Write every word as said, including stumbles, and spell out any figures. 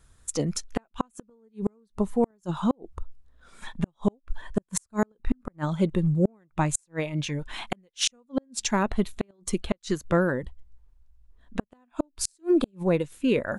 instant, that possibility rose before as a hope. The hope that the Scarlet Pimpernel had been warned by Sir Andrew, and that Chauvelin's trap had failed to catch his bird. But that hope soon gave way to fear.